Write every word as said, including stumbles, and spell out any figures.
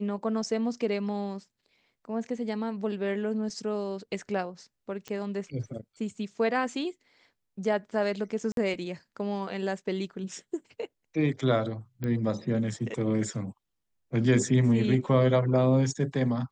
no conocemos, queremos, ¿cómo es que se llama? Volverlos nuestros esclavos, porque donde, s- Exacto. si, si fuera así, ya sabes lo que sucedería, como en las películas. Sí, claro, de invasiones y todo eso. Oye, sí, muy Sí, rico haber hablado de este tema.